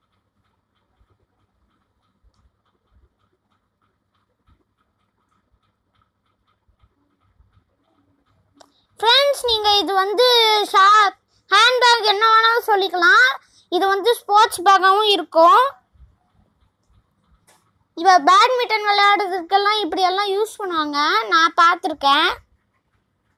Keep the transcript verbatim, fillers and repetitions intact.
Friends, நீங்கள் இது வந்து ஷா ஹேண்ட்பேக் என்ன வேணாலும் சொல்லிக்கலாம். இது வந்து ஸ்போர்ட்ஸ் பேக்காகவும் இருக்கும். இப்போ பேட்மிண்டன் விளையாடுறதுக்கெல்லாம் இப்படியெல்லாம் யூஸ் பண்ணுவாங்க, நான் பார்த்துருக்கேன்.